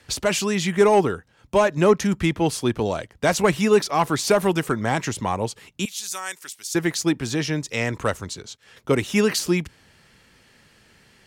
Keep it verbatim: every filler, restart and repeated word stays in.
especially as you get older. But no two people sleep alike. That's why Helix offers several different mattress models, each designed for specific sleep positions and preferences. Go to helix sleep.